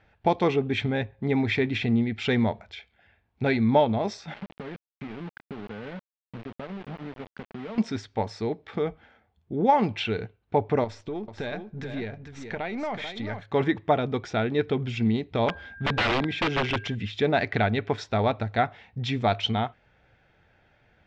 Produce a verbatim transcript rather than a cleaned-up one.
po to, żebyśmy nie musieli się nimi przejmować. No i Monos to jest film, który w zupełnie dla mnie zaskakujący sposób łączy po prostu te dwie skrajności. Jakkolwiek paradoksalnie to brzmi, to wydaje mi się, że rzeczywiście na ekranie powstała taka dziwaczna